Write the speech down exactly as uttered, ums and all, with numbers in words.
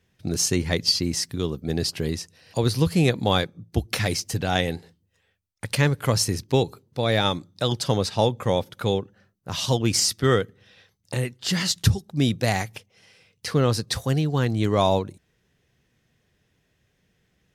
from the C H C School of Ministries. I was looking at my bookcase today and I came across this book by um, L. Thomas Holcroft called The Holy Spirit, and it just took me back to when I was a twenty-one-year-old